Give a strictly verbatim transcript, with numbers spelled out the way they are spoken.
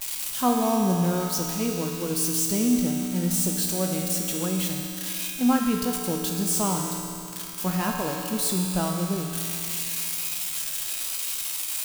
How long the nerves of Hayward would have sustained him in this extraordinary situation, it might be difficult to decide, for happily he soon found relief.